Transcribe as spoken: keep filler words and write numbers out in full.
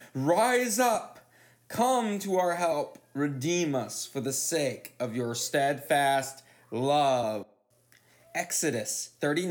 Rise up, come to our help, redeem us for the sake of your steadfast love. Exodus thirty-nine.